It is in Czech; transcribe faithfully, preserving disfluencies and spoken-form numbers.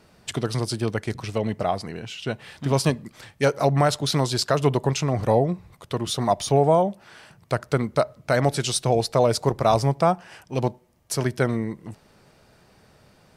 tak som sa cítil taký akože veľmi prázdny, vieš. Že ty vlastne, ja, alebo moja skúsenosť je s každou dokončenou hrou, ktorú som absolvoval, tak ten, tá, tá emócia, čo z toho ostala, je skôr prázdnota, lebo celý ten